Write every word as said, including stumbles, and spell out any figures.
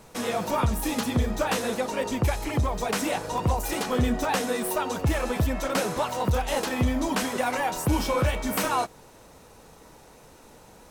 Вам сентиментально, я в рэпе как рыба в воде, попал в сеть моментально из самых первых интернет-батлов до этой минуты. Я рэп слушал, рэп писал.